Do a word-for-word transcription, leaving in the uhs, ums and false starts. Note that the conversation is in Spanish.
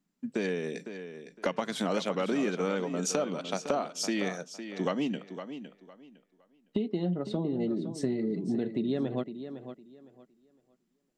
Te, capaz que es una batalla perdida y tratar de convencerla. Ya está, sigue tu camino. Sí, tienes razón. Él se invertiría mejor.